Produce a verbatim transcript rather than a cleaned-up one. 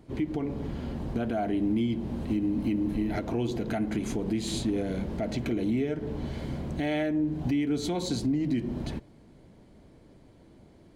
People that are in need in, in, in across the country for this uh, particular year, and the resources needed